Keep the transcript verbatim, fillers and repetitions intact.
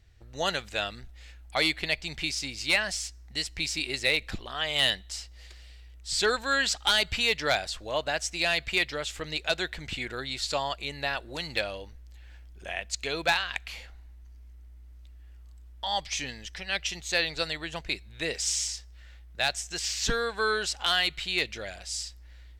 one of them. Are you connecting P Cs? Yes, this P C is a client. Server's I P address. Well, that's the I P address from the other computer you saw in that window. Let's go back. Options, connection settings on the original P C. This. That's the server's I P address.